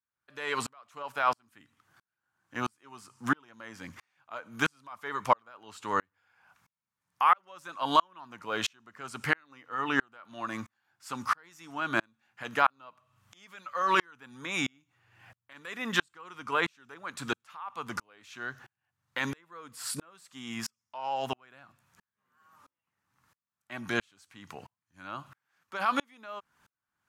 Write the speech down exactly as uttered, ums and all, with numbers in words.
day it was about twelve thousand feet. It was, it was really amazing. Uh, this is my favorite part of that little story. I wasn't alone on the glacier because apparently earlier that morning, some crazy women had gotten up even earlier than me, and they didn't just go to the glacier, they went to the top of the glacier, and they rode snow skis all the way down. Ambitious people, you know? But how many of you know